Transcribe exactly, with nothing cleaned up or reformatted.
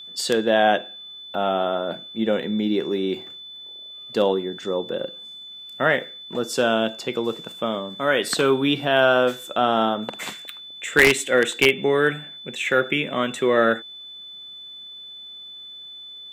so that uh, you don't immediately dull your drill bit. All right, let's uh, take a look at the phone. All right, so we have um, traced our skateboard with Sharpie onto our